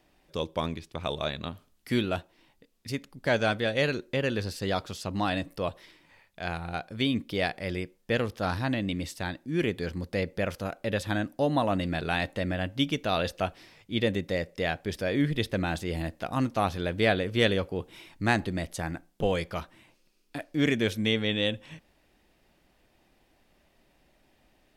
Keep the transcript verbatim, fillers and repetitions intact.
tuolta pankista vähän lainaa. Kyllä. Sitten kun käytetään vielä edellisessä jaksossa mainittua ää, vinkkiä, eli perustetaan hänen nimissään yritys, mutta ei perusteta edes hänen omalla nimellään, ettei meidän digitaalista identiteettiä pystytä yhdistämään siihen, että annetaan sille vielä, vielä joku Mäntymetsän poika yritysnimi, niin